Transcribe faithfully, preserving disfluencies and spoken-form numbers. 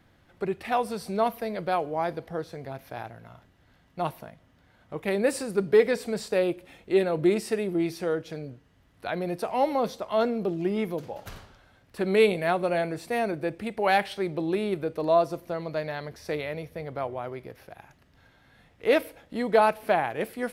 but it tells us nothing about why the person got fat or not. Nothing. Okay, and this is the biggest mistake in obesity research, and I mean, it's almost unbelievable to me, now that I understand it, that people actually believe that the laws of thermodynamics say anything about why we get fat. If you got fat, if you're